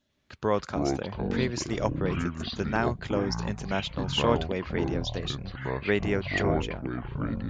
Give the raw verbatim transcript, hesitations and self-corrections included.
broadcaster previously operated the now-closed international shortwave radio station Radio Georgia.